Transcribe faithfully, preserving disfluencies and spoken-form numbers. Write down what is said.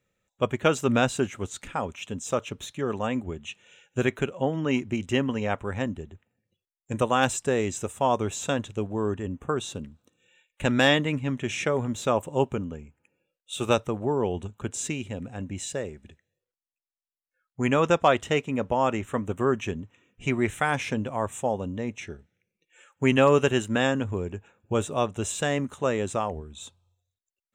But because the message was couched in such obscure language that it could only be dimly apprehended, in the last days the Father sent the Word in person, commanding him to show himself openly, so that the world could see him and be saved. We know that by taking a body from the Virgin, he refashioned our fallen nature. We know that his manhood was of the same clay as ours.